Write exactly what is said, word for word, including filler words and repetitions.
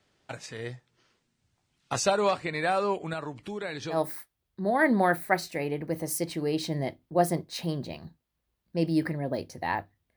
Azaro ha generado una ruptura en el show. More and more frustrated with a situation that wasn't changing. Maybe you can relate to that.